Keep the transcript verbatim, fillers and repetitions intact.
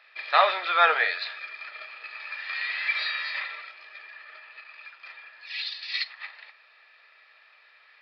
Thousands of enemies.